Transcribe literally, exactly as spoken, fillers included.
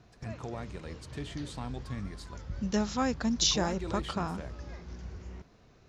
Давай, кончай, пока.